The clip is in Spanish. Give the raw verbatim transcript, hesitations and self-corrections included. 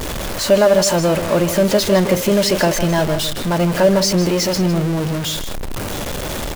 Sol abrasador, horizontes blanquecinos y calcinados, mar en calma sin brisas ni murmullos.